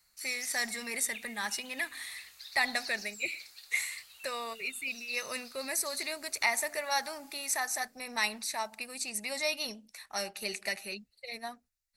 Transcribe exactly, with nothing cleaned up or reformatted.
फिर सर जो मेरे सर पे नाचेंगे ना, तांडव कर देंगे। तो इसीलिए उनको मैं सोच रही हूँ कुछ ऐसा करवा दूं कि साथ साथ में माइंड शार्प की कोई चीज भी हो जाएगी और खेल का खेल भी हो जाएगा।